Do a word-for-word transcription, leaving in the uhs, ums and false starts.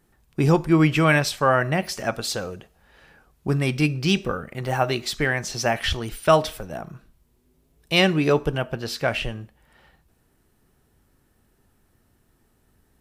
We hope you'll rejoin us for our next episode, when they dig deeper into how the experience has actually felt for them. And we open up a discussion